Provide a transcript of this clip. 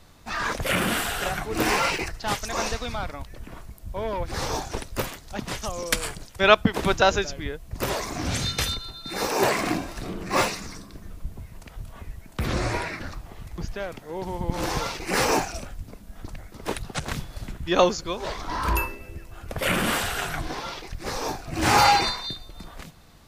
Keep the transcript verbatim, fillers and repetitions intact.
अच्छा अपने बंदे को ही मार रहा हूँ। ओह अच्छा ओ मेरा पचास एचपी है। बूस्टर ओह या उसको